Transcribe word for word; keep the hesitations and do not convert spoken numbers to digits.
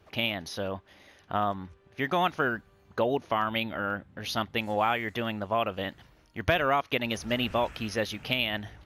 can. So um, if you're going for gold farming or, or something while you're doing the vault event, you're better off getting as many vault keys as you can